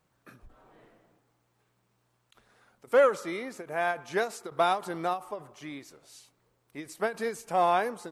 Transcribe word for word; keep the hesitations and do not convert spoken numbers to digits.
The Pharisees had had just about enough of Jesus. He had spent his time since